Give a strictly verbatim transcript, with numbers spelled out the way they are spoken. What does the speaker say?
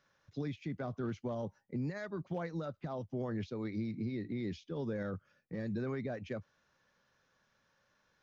police chief out there as well. He never quite left California, so he he he is still there. And then we got Jeff